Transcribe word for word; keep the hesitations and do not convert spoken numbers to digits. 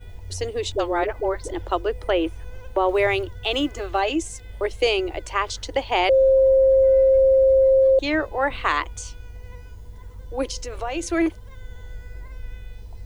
person who shall ride a horse in a public place while wearing any device or thing attached to the head, gear, or hat. Which device or